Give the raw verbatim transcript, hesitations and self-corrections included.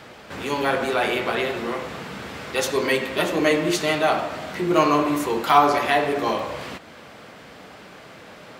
You don't gotta be like everybody else, bro. That's what make that's what make me stand out. People don't know me for causing havoc or